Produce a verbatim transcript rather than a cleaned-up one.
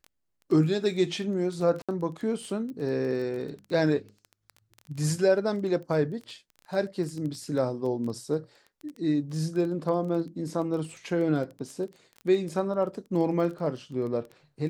önüne de geçilmiyor. Zaten bakıyorsun eee, yani dizilerden bile pay biç. Herkesin bir silahlı olması, eee, dizilerin tamamen insanları suça yöneltmesi ve insanlar artık normal karşılıyorlar. Hele